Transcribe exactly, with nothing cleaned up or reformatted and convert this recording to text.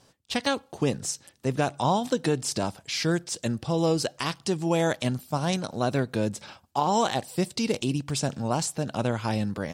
Check out Quince. They've got all the good stuff, shirts and polos, activewear, and fine leather goods, all at fifty to eighty percent less than other high-end brands.